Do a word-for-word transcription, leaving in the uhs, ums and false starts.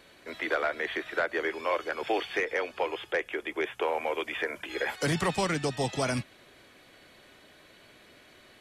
Sentire la necessità di avere un organo forse è un po' lo specchio di questo modo di sentire. Riproporre dopo quaranta